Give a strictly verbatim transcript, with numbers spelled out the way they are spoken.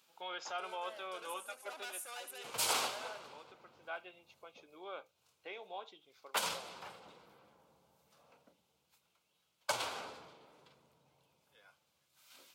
conversar numa outra, numa outra oportunidade. Numa outra oportunidade a gente continua. Tem um monte de informação.